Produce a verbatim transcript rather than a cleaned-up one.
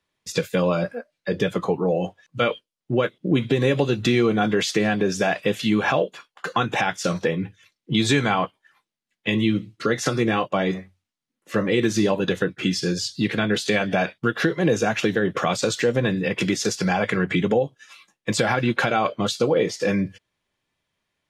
to fill a, a difficult role. But what we've been able to do and understand is that if you help unpack something, you zoom out and you break something out by from A to Z, all the different pieces, you can understand that recruitment is actually very process driven and it can be systematic and repeatable. And so how do you cut out most of the waste? And